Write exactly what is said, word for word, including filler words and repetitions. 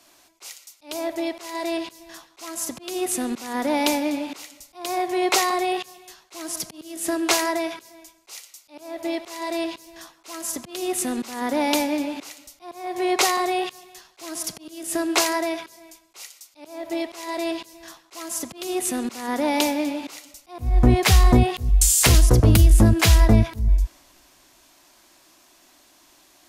Everybody wants to be somebody. Everybody wants to be somebody. Everybody wants to be somebody. Everybody wants to be somebody. Everybody wants to be somebody. Everybody wants to be somebody.